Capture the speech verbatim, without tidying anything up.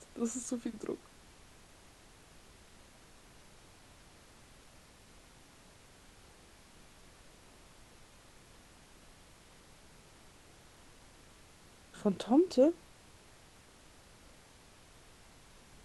Das ist so viel Druck. Von Tomte?